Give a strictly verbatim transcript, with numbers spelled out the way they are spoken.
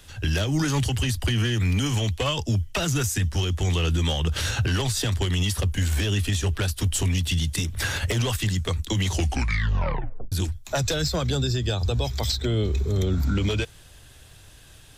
là où les entreprises privées ne vont pas ou pas assez pour répondre à la demande. L'ancien Premier ministre a pu vérifier sur place toute son utilité. Édouard Philippe, au micro. Intéressant à bien des égards. D'abord parce que euh, le modèle